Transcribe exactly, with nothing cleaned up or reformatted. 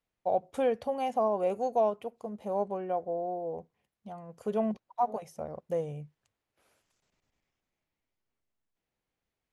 어플 통해서 외국어 조금 배워보려고 그냥 그 정도 하고 있어요. 네.